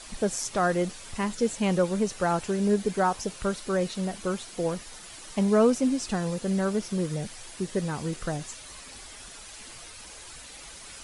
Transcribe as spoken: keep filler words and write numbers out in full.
Athos started, passed his hand over his brow to remove the drops of perspiration that burst forth, and rose in his turn with a nervous movement he could not repress.